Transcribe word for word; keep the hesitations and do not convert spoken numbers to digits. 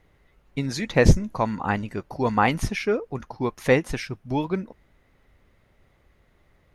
In Südhessen kommen einige kurmainzische und kurpfälzische Burgen